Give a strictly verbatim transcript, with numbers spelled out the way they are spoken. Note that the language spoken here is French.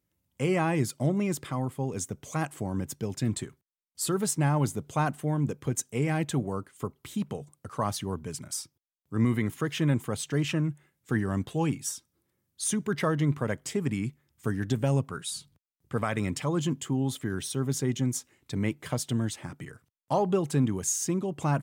A I is only as powerful as the platform it's built into. ServiceNow is the platform that puts A I to work for people across your business, removing friction and frustration for your employees, supercharging productivity for your developers, providing intelligent tools for your service agents to make customers happier. All built into a single platform